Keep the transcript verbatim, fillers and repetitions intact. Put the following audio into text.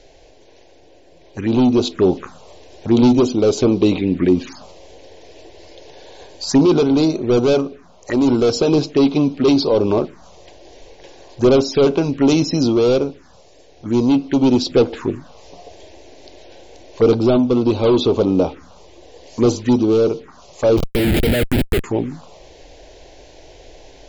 religious talk, religious lesson taking place. Similarly, whether any lesson is taking place or not, there are certain places where we need to be respectful. For example, the house of Allah, masjid where five times salah is performed.